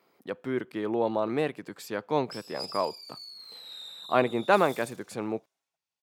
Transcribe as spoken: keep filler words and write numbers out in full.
ja pyrkii luomaan merkityksiä konkretian kautta. Ainakin tämän käsityksen mukaan